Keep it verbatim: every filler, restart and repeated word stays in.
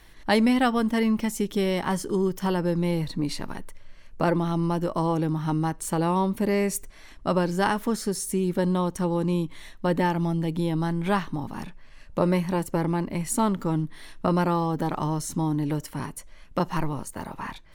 ای مهربانترین کسی که از او طلب مهر می شود، بر محمد و آل محمد سلام فرست و بر ضعف و سستی و ناتوانی و درماندگی من رحم آور و مهرت بر من احسان کن و مرا در آسمان لطفت به پرواز درآور.